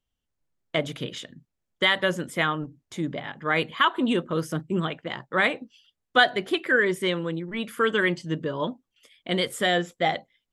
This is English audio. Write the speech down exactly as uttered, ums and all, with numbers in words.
education. That doesn't sound too bad, right? How can you oppose something like that, right? But the kicker is in when you read further into the bill, and it says that